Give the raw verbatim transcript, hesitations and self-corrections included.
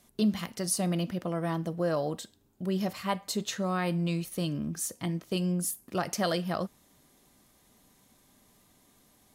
impacted so many people around the world, we have had to try new things, and things like telehealth.